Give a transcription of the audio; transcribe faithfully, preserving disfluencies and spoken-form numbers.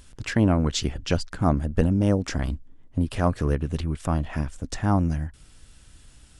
The train on which he had just come had been a mail train, and he calculated that he would find half the town there.